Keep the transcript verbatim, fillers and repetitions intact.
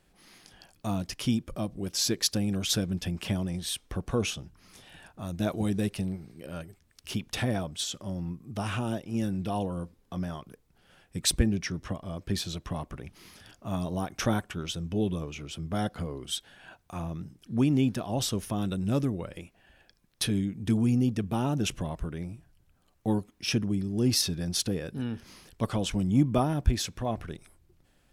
uh, to keep up with sixteen or seventeen counties per person. Uh, that way they can uh, keep tabs on the high-end dollar amount expenditure pro- uh, pieces of property, uh, like tractors and bulldozers and backhoes. Um, we need to also find another way to, do we need to buy this property or should we lease it instead? Mm. Because when you buy a piece of property,